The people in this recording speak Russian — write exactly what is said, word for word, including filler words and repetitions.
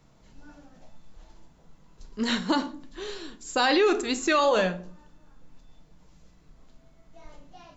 салют веселые